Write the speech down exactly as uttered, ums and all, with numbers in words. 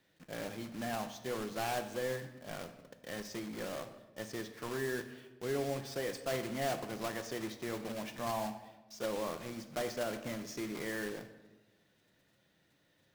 Uh, he now still resides there uh, as he uh, as his career. We don't want to say it's fading out because, like I said, he's still going strong. So uh, he's based out of the Kansas City area.